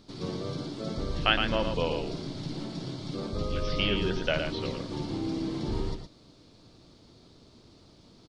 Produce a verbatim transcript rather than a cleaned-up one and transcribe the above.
Find my bow. Let's heal this dinosaur.